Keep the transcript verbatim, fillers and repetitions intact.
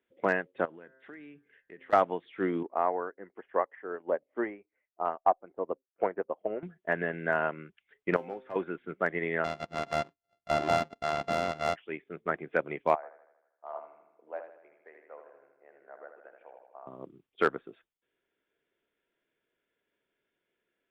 plant uh, lead-free. It travels through our infrastructure lead-free uh, up until the point of the home. And then, um, you know, most houses since nineteen eighty-nine, uh, uh, uh, actually since nineteen seventy-five, um, lead has been phased out in, in uh, residential um, services.